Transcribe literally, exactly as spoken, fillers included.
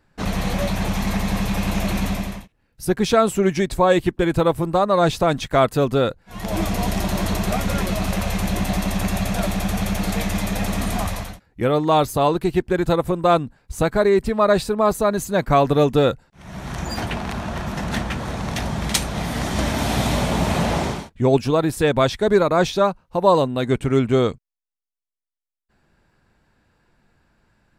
Sıkışan sürücü itfaiye ekipleri tarafından araçtan çıkartıldı. Yaralılar sağlık ekipleri tarafından Sakarya Eğitim ve Araştırma Hastanesi'ne kaldırıldı. Yolcular ise başka bir araçla havaalanına götürüldü.